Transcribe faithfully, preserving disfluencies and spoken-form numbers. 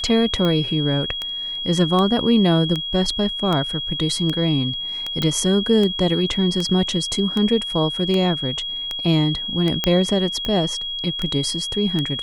Territory, he wrote, is of all that we know the best by far for producing grain. It is so good that it returns as much as two hundred fold for the average, and, when it bears at its best, it produces three hundred